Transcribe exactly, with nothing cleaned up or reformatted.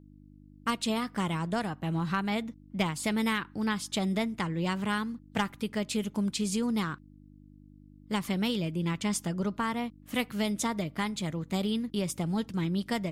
Aceia care adoră pe Mohamed, de asemenea un ascendent al lui Avram, practică circumciziunea. La femeile din această grupare, frecvența de cancer uterin este mult mai mică